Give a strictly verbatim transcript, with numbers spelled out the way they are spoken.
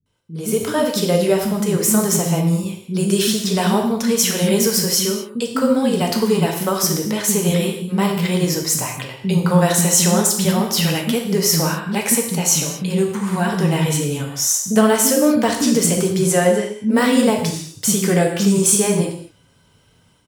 Les épreuves qu'il a dû affronter au sein de sa famille, les défis qu'il a rencontrés sur les réseaux sociaux et comment il a trouvé la force de persévérer malgré les obstacles. Une conversation inspirante sur la quête de soi, l'acceptation et le pouvoir de la résilience. Dans la seconde partie de cet épisode, Marie Lapie, psychologue clinicienne et